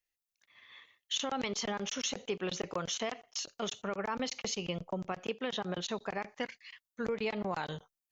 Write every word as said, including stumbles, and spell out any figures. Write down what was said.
Solament seran susceptibles de concerts els programes que siguin compatibles amb el seu caràcter plurianual.